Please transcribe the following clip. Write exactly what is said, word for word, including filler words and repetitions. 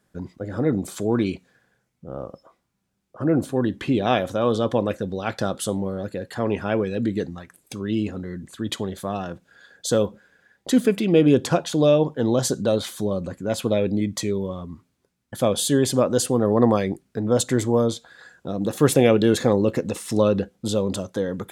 and like one hundred forty, uh, one hundred forty P I. If that was up on like the blacktop somewhere, like a county highway, that'd be getting like three hundred, three twenty-five. So two fifty maybe a touch low unless it does flood. Like that's what I would need to, um, if I was serious about this one or one of my investors was. Um, the first thing I would do is kind of look at the flood zones out there,